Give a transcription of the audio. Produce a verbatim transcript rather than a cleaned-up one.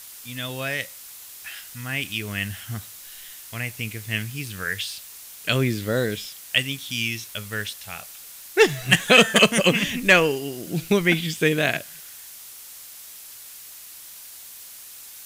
You know what? My Ewan, when I think of him, he's verse. Oh, he's verse. I think he's a verse top. No, what makes you say that?